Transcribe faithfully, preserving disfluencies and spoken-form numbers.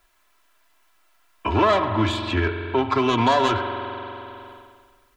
В августе около малых